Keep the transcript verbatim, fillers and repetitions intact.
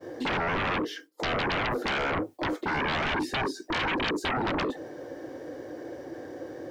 Challenge for the welfare of the races and its